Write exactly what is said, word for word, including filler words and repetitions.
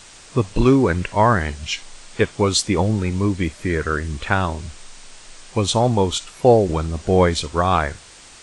The Blue and Orange, it was the only movie theater in town, was almost full when the boys arrived.